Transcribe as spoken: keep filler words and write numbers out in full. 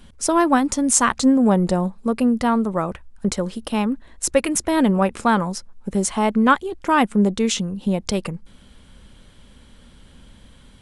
So I went and sat in the window, looking down the road, until he came, spick and span in white flannels, with his head not yet dried from the douching he had taken.